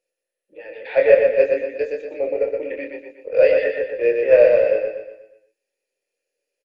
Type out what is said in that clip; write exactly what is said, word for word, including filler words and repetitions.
يعني حاجة لازم لازم تكون موجودة في كل بيت، في أي حتة فيها